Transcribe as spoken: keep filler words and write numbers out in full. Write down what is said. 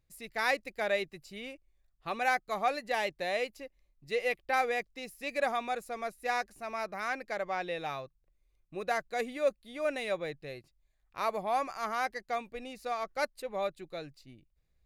शिकायत करैत छी, हमरा कहल जाइत अछि जे एकटा व्यक्ति शीघ्र हमर समस्याक समाधान करबा लेल आओत, मुदा कहियो कियो नहि अबैत अछि। आब हम अहाँक कम्पनीसँ अकच्छ भऽ चुकल छी।